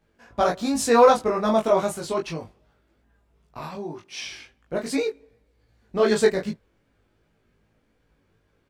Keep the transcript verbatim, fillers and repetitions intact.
Para quince horas, pero nada más trabajaste ocho. ¡Auch! ¿Verdad que sí? No, yo sé que aquí